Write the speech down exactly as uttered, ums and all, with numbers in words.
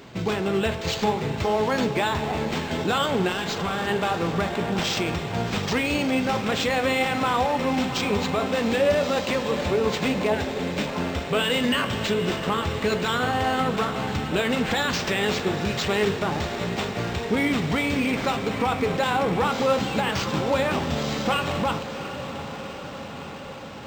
When I left this smoking foreign guy, long nights crying by the record machine, dreaming of my Chevy and my old blue jeans, but they never killed the thrills begun. Burning up to the crocodile rock, learning fast as the weeks went by. We really thought the crocodile rock would last. Well, rock, rock.